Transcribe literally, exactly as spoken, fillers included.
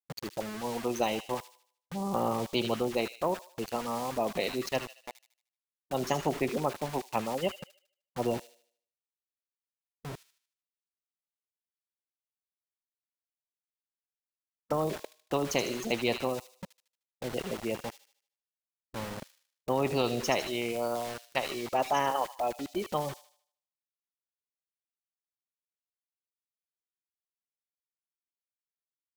chỉ cần mua một đôi giày thôi, uh, tìm một đôi giày tốt để cho nó bảo vệ đôi chân. Còn trang phục thì cứ mặc trang phục thoải mái nhất là được. Tôi tôi chạy giày Việt thôi, tôi chạy giày Việt thôi. À, tôi thường chạy uh, chạy Bata hoặc là Vitis thôi.